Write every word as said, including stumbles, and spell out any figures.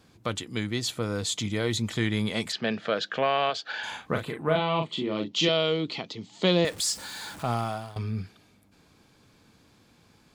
budget movies for the studios, including X-Men First Class, Wreck-It Ralph, G I Joe, Captain Phillips, um,